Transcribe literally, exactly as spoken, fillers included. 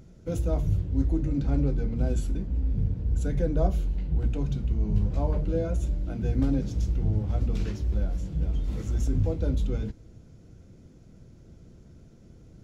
First half, we couldn't handle them nicely. Second half, we talked to our players and they managed to handle those players. Yeah. It's important to